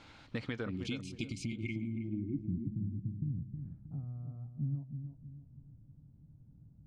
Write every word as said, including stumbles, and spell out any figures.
Nech mi ten říct, ty to si